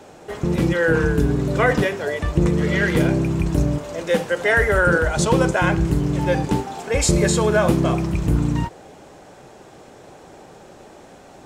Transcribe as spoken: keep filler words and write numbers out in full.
in your garden or in, in your area, and then prepare your Azolla tank, and then place the Azolla on top.